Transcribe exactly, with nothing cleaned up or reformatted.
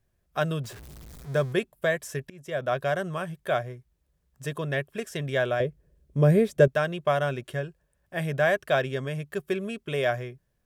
Anuj the big fat city जे अदाकारनि मां हिकु आहे, जेको नेटफ्लिक्स इंडिया लाइ महेश दत्तानी पारां लिखियलु ऐं हिदायतकारीअ में हिकु फ़िल्मी प्ले आहे।